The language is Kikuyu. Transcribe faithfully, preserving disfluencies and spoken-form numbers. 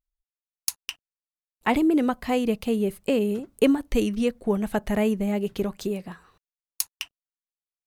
Arĩmi nĩ makaire K F A ĩmateithie kuona bataraitha ya gĩkĩro kĩega.